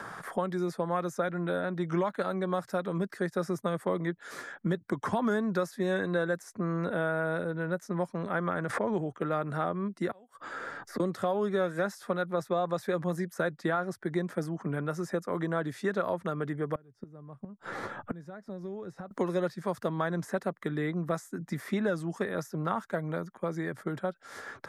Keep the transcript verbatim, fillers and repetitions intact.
Freund dieses Formates seid und der die Glocke angemacht hat und mitkriegt, dass es neue Folgen gibt, mitbekommen, dass wir in der letzten, äh, in den letzten Wochen einmal eine Folge hochgeladen haben, die auch so ein trauriger Rest von etwas war, was wir im Prinzip seit Jahresbeginn versuchen. Denn das ist jetzt original die vierte Aufnahme, die wir beide zusammen machen. Und ich sage es mal so, es hat wohl relativ oft an meinem Setup gelegen, was die Fehlersuche erst im Nachgang quasi erfüllt hat.